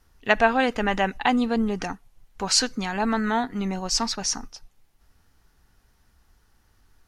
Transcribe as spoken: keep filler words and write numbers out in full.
La parole est à Madame Anne-Yvonne Le Dain, pour soutenir l'amendement numéro cent soixante.